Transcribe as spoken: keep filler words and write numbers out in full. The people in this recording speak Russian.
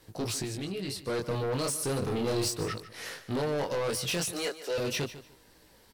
курсы изменились, поэтому у нас цены поменялись тоже. Но сейчас нет четкого